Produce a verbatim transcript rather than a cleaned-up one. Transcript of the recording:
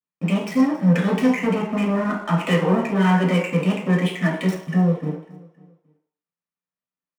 Bitte dritter Kreditnehmer auf der Grundlage der Kreditwürdigkeit des Bürgen.